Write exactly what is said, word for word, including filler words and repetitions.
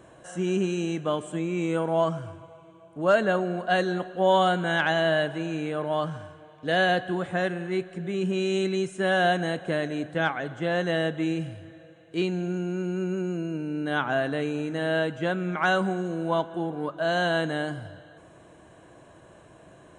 بصيرة ولو ألقى معاذيره لا تحرك به لسانك لتعجل به إن علينا جمعه وقرآنه